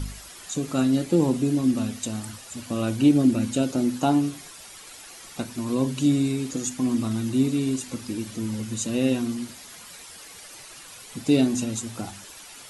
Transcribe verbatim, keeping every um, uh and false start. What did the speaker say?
sukanya tuh hobi membaca, apalagi membaca tentang teknologi, terus pengembangan diri, seperti itu. Hobi saya yang itu yang saya suka.